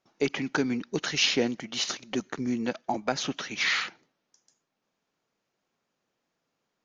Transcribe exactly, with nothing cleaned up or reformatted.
est une commune autrichienne du district de Gmünd en Basse-Autriche.